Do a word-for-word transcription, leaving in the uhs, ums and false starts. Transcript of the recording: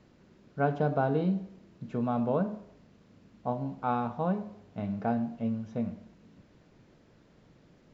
Rajabali Jumabhoy Ong Ah Hoi and Gan Eng Seng